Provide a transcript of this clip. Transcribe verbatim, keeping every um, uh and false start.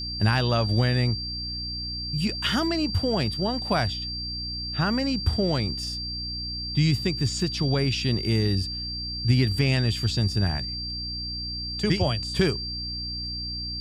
and I love winning. You, how many points? One question. How many points do you think the situation is the advantage for Cincinnati? Two the, points. Two.